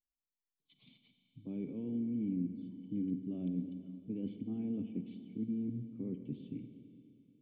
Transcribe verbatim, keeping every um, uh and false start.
By all means, he replied, with a smile of extreme courtesy.